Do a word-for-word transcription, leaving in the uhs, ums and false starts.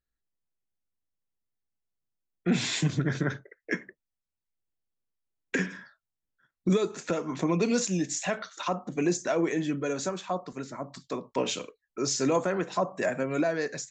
بالظبط. ف- فمن ضمن الناس اللي تستحق تتحط في الليست قوي الجن بالي، بس انا مش حاطه في الليست، حاطه في تلتاشر. بس اللي هو فاهم يتحط يعني، فاهم اللاعب